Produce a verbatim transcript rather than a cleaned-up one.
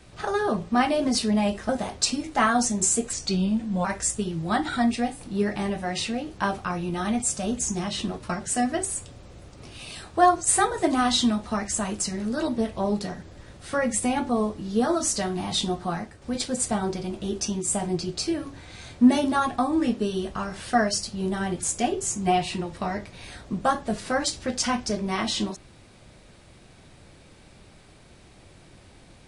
Hello, my name is Renee Clothet. two thousand sixteen marks the one hundredth year anniversary of our United States National Park Service. Well, some of the national park sites are a little bit older. For example, Yellowstone National Park, which was founded in eighteen seventy-two, may not only be our first United States national park, but the first protected national